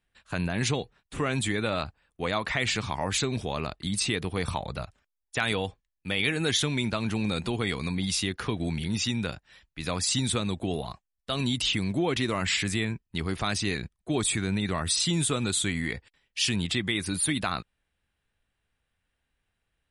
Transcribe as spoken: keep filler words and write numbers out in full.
很难受，突然觉得我要开始好好生活了，一切都会好的。加油！每个人的生命当中呢，都会有那么一些刻骨铭心的、比较心酸的过往。当你挺过这段时间，你会发现过去的那段心酸的岁月，是你这辈子最大的